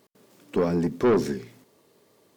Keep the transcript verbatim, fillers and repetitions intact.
το αλιπόδι.